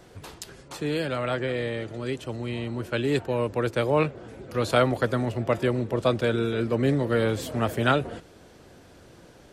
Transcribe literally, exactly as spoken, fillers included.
Sí, la verdad que, como he dicho, muy, muy feliz por, por este gol, pero sabemos que tenemos un partido muy importante el, el domingo, que es una final.